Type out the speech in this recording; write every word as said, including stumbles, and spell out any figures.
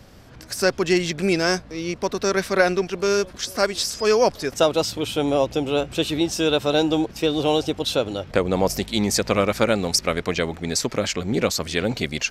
chce podzielić gminę i po to to referendum, żeby przedstawić swoją opcję. Cały czas słyszymy o tym, że przeciwnicy referendum twierdzą, że ono jest niepotrzebne. Pełnomocnik inicjatora referendum w sprawie podziału gminy Supraśl Mirosław Zielenkiewicz